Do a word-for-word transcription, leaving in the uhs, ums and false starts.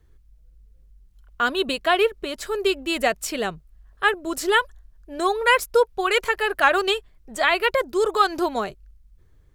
আমি বেকারির পেছন দিক দিয়ে যাচ্ছিলাম আর বুঝলাম নোংরার স্তূপ পড়ে থাকার কারণে জায়গাটা দুর্গন্ধময়।